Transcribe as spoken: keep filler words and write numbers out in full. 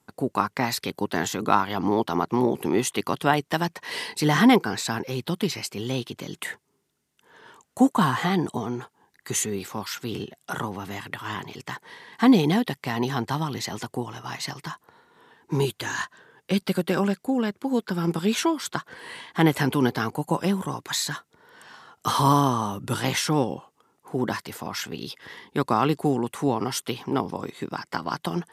kuka käski, kuten Sugar ja muutamat muut mystikot väittävät, sillä hänen kanssaan ei totisesti leikitelty. Kuka hän on, kysyi Forcheville rouva Verduriniltä. Hän ei näytäkään ihan tavalliselta kuolevaiselta. Mitä? Ettekö te ole kuulleet puhuttavan Brichotsta? Hänethän tunnetaan koko Euroopassa. Haa, Brichot, huudahti Forcheville, joka oli kuullut huonosti, no voi hyvä tavaton.